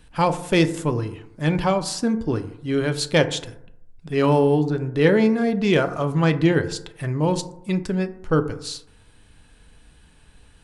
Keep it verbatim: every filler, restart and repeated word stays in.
How faithfully and how simply you have sketched it, the old and daring idea of my dearest and most intimate purpose.